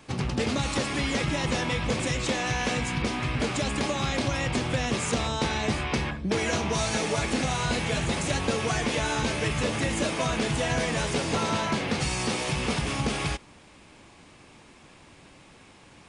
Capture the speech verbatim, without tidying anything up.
It might just be academic pretensions, but justifying when to fantasize. We don't wanna work too hard, just accept the way we are. It's a disappointment tearing us apart.